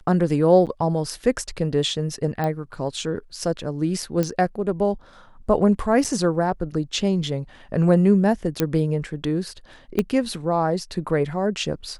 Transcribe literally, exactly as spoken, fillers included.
Under the old, almost fixed conditions in agriculture, such a lease was equitable, but when prices are rapidly changing and when new methods are being introduced, it gives rise to great hardships.